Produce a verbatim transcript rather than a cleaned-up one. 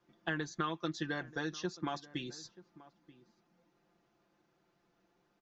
and is now considered Welch's masterpiece.